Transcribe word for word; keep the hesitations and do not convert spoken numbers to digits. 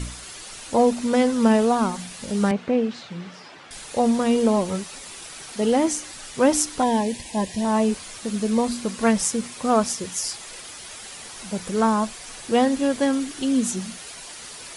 Augment my love and my patience, O my Lord. The less respite had I from the most oppressive crosses, but love rendered them easy.